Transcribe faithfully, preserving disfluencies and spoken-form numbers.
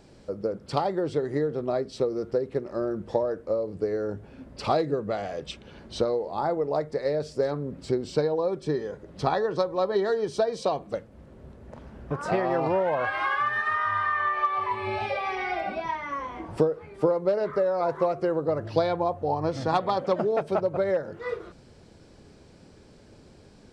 The Tigers are here tonight so that they can earn part of their Tiger badge. So I would like to ask them to say hello to you. Tigers, let, let me hear you say something. Let's hear uh, your roar. For, for a minute there, I thought they were going to clam up on us. How about the wolf and the bear?